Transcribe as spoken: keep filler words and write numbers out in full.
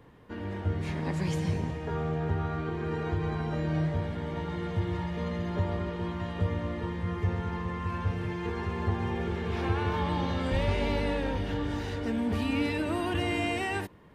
For everything.